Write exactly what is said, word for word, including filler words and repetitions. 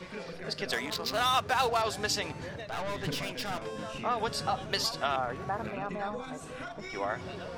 Those kids are useless. Ah, oh, Bow Wow's missing. Bow Wow the chain chomp. Oh, what's up, Miss? Uh, are you Madam Meow Meow? I think you are.